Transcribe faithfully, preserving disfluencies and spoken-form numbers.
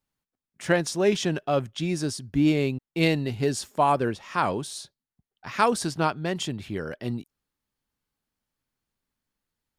translation of Jesus being in his Father's house, house is not mentioned here. And